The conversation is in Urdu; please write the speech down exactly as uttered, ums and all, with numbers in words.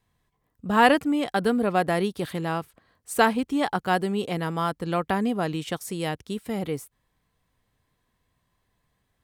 بھارت میں عدم رواداری کے خلاف ساہتیہ اکادمی انعامات لوٹانے والی شخصیات کی فہرست